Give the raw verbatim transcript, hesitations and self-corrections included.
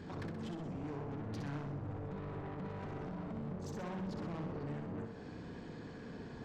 to the old town. Stones crumbling.